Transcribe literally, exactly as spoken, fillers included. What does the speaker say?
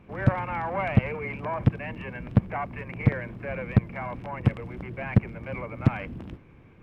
We're on our way. We lost an engine and stopped in here instead of in California, but we'll be back in the middle of the night.